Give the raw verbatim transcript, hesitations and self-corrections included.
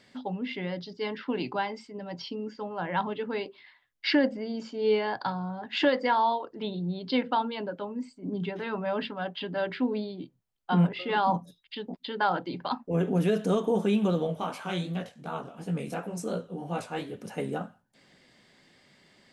同学之间处理关系那么轻松了，然后就会涉及一些呃社交礼仪这方面的东西，你觉得有没有什么值得注意呃需要知知道的地方？我我觉得德国和英国的文化差异应该挺大的，而且每家公司的文化差异也不太一样。